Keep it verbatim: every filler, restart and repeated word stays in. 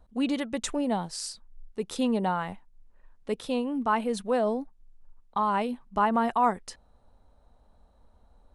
We did it between us, the king and I. The king by his will, I by my art.